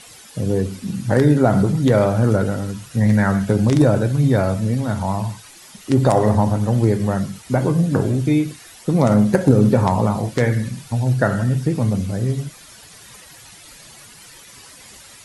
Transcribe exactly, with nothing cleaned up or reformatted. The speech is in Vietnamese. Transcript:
Rồi phải làm đúng giờ hay là ngày nào từ mấy giờ đến mấy giờ, miễn là họ yêu cầu là hoàn thành công việc và đáp ứng đủ cái đúng là chất lượng cho họ là ok, không không cần nhất thiết là mình phải